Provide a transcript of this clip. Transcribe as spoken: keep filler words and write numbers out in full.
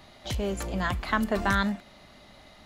Cheers in our camper van.